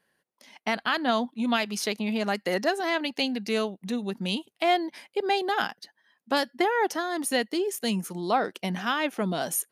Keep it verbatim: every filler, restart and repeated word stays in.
And I know you might be shaking your head like that. It doesn't have anything to deal do with me, and it may not. But there are times that these things lurk and hide from us